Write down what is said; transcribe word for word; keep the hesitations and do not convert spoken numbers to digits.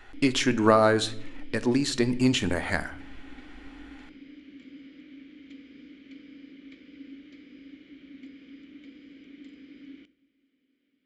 It should rise at least an inch and a half.